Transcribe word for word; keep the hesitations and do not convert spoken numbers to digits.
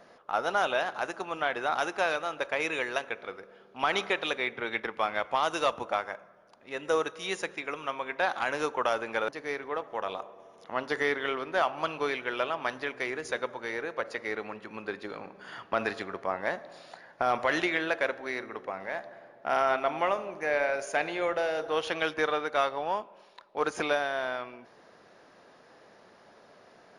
அதனால அதுக்கு முன்னாடிதான் அதுக்காக தான் அந்த கயிறுகள்லாம் கட்டுறது. மணிக்கட்டில் கயிற்று கட்டிருப்பாங்க பாதுகாப்புக்காக. எந்த ஒரு தீய சக்திகளும் நம்ம கிட்ட அணுகக்கூடாதுங்கிற மஞ்சள் கயிறு கூட போடலாம். மஞ்சள் கயிறுகள் வந்து அம்மன் கோயில்கள்லாம் மஞ்சள் கயிறு, சிகப்பு கயிறு, பச்சை கயிறு முஞ்சி முந்திரிச்சு மந்திரிச்சு கொடுப்பாங்க. பள்ளிகளில் கருப்பு கயிறு கொடுப்பாங்க. நம்மளும் சனியோட தோஷங்கள் தீர்றதுக்காகவும் ஒரு சில